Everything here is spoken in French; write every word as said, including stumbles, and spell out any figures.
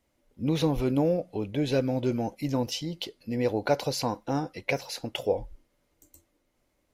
Nous en venons aux deux amendements identiques, numéros quatre cent un et quatre cent trois.